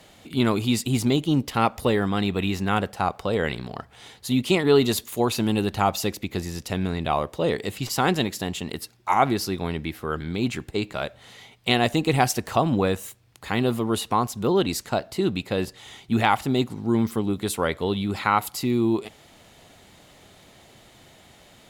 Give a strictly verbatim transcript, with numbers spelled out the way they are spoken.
you know, he's he's making top player money, but he's not a top player anymore. So you can't really just force him into the top six because he's a ten million dollars player. If he signs an extension, it's obviously going to be for a major pay cut. And I think it has to come with kind of a responsibilities cut too, because you have to make room for Lukas Reichel. You have to...